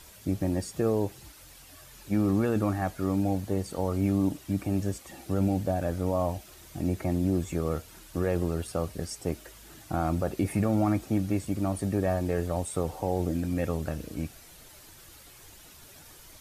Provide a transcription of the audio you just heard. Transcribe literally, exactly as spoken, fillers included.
you can still, you really don't have to remove this, or you you can just remove that as well, and you can use your regular selfie stick. Uh, but if you don't want to keep this, you can also do that, and there's also a hole in the middle that you